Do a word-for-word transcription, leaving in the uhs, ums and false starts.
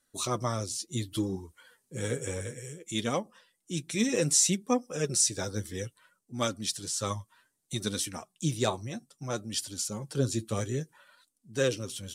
Hamas e do uh, uh, Irão, e que antecipam a necessidade de haver uma administração internacional. Idealmente, uma administração transitória das Nações